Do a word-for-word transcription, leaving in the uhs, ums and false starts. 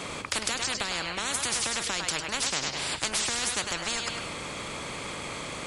conducted by a Mazda certified technician, ensures that the vehicle